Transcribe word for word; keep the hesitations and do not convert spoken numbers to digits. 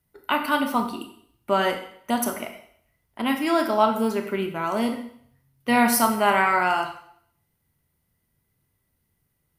are kind of funky, but that's okay. And I feel like a lot of those are pretty valid. There are some that are uh,